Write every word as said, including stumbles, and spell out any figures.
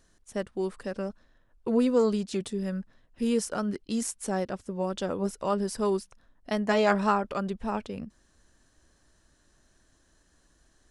said Wolfcattle. "We will lead you to him. He is on the east side of the water with all his host, and they are hard on departing."